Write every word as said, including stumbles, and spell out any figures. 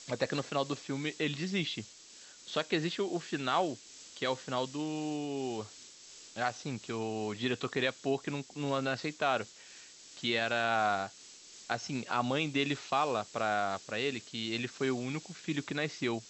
Até que no final do filme ele desiste. Só que existe o final, que é o final do... Assim, que o diretor queria pôr que não, não, não aceitaram. Que era... Assim, a mãe dele fala pra, pra ele que ele foi o único filho que nasceu.